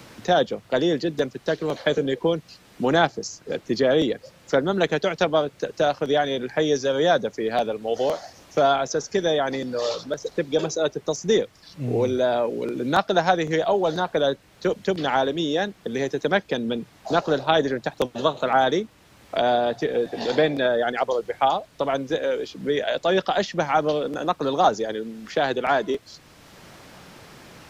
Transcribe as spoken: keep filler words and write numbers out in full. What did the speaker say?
انتاجه قليل جدا في التكلفه بحيث انه يكون منافس تجاريا، فالمملكه تعتبر تاخذ يعني الحيز الرياده في هذا الموضوع، فاساس كذا يعني انه تبقى مساله التصدير. والناقله هذه هي اول ناقله تبنى عالميا اللي هي تتمكن من نقل الهيدروجين تحت الضغط العالي بين يعني عبر البحار، طبعا بطريقه اشبه عبر نقل الغاز يعني المشاهد العادي